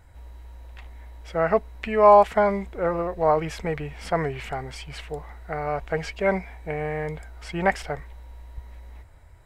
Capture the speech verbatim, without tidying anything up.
So I hope you all found, uh, well, at least maybe some of you found this useful. Uh, thanks again, and see you next time.